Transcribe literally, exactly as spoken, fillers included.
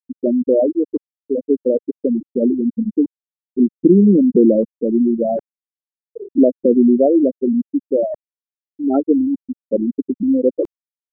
Cuando hay otras clases de datos comerciales, entonces el premium de la estabilidad, la estabilidad y la política más o menos transparente que tiene Europa,